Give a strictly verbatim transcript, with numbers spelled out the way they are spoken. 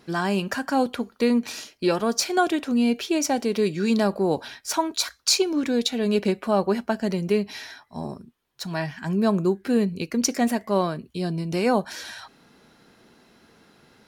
라인, 카카오톡 등 여러 채널을 통해 피해자들을 유인하고 성착취물을 촬영해 배포하고 협박하는 등 어, 정말 악명 높은 끔찍한 사건이었는데요.